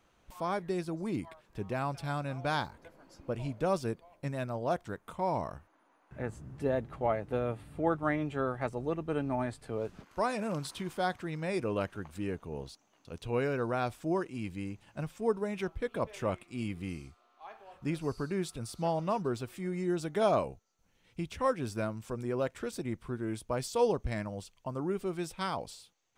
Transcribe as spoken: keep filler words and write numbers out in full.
five days a week to downtown and back, but he does it in an electric car. It's dead quiet. The Ford Ranger has a little bit of noise to it. Brian owns two factory-made electric vehicles, a Toyota RAV four E V and a Ford Ranger pickup truck E V. These were produced in small numbers a few years ago. He charges them from the electricity produced by solar panels on the roof of his house.